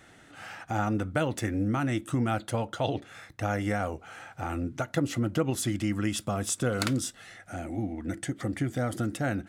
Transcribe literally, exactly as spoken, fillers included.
and the belting Mane Kuma Tokol Tayao, and that comes from a double C D released by Stearns uh, ooh, from two thousand ten.